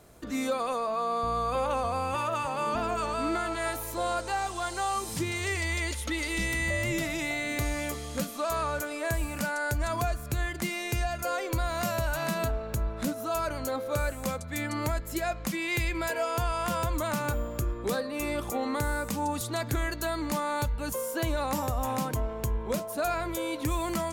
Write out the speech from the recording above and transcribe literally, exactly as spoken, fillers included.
दियो من ساده و نو پیش بیم هزار و یه رنگ عوض کردی رای من هزار نفر و بیم و تیبی مرامه ولی خومه گوش نکردم و قصه یان و تمی جون